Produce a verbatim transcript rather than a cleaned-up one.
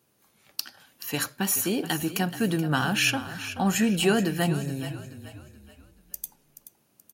Faire passer avec un peu de mâche en jus d'iode vanille.